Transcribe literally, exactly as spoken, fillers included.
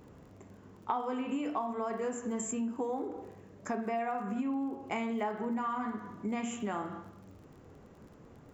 Our Lady of Lourdes Nursing Home, Canberra View and Laguna National.